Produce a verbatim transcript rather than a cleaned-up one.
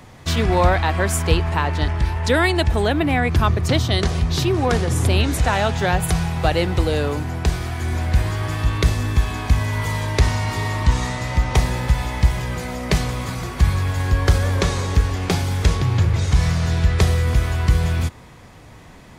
she wore at her state pageant. During the preliminary competition, she wore the same style dress, but in blue.